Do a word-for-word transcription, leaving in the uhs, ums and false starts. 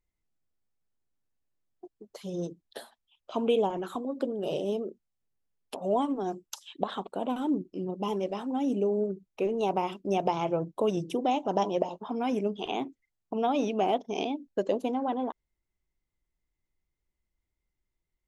Thì không đi làm là không có kinh nghiệm. Ủa mà bà học cỡ đó mà ba mẹ bà không nói gì luôn, kiểu nhà bà nhà bà rồi cô dì chú bác là ba mẹ bà cũng không nói gì luôn hả? Không nói gì với bà hết hả? Tôi tưởng phải nói qua nói lại.